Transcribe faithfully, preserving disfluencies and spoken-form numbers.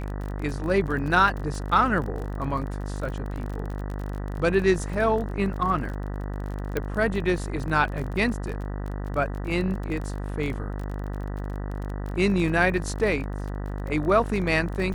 is labor not dishonorable amongst such a people, but it is held in honor. The prejudice is not against it, but in its favor. In the United States, a wealthy man thinks